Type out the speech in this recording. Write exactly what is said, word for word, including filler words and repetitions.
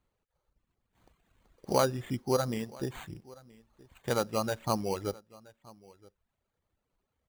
Quasi sicuramente sì, che la zona è famosa.